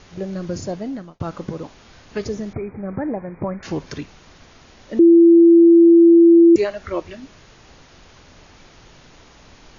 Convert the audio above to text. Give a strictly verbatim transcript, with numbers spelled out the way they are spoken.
Problem number seven நம்ம பார்க்க போறோம், which is in page number eleven point four three. In problem